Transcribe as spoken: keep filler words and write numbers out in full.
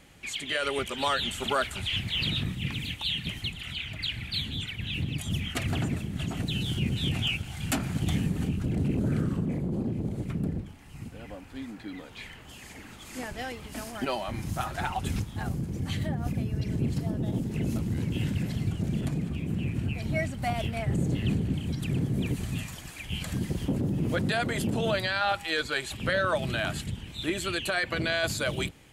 It's together with the Martins for breakfast. Yeah, I'm feeding too much. Yeah, they'll eat it, don't worry. No, I'm about out. Oh, okay, you eat each other bag. I'm good. Okay, here's a bad nest. What Debbie's pulling out is a sparrow nest. These are the type of nests that we